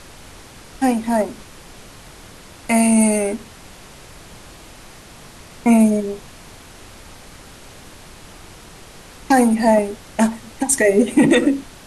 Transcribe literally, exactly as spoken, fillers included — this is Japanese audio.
はいはい。えー、えー、はいはい。あ、確かに。